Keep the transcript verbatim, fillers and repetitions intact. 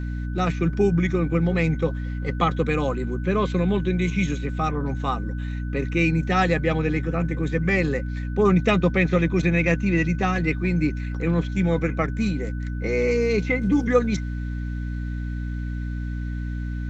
lascio il pubblico in quel momento e parto per Hollywood. Però sono molto indeciso se farlo o non farlo, perché in Italia abbiamo delle tante cose belle, poi ogni tanto penso alle cose negative dell'Italia e quindi è uno stimolo per partire, e c'è il dubbio ogni